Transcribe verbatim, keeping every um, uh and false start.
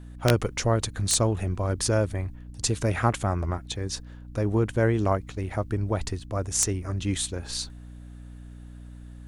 Herbert tried to console him by observing that if they had found the matches, they would very likely have been wetted by the sea and useless.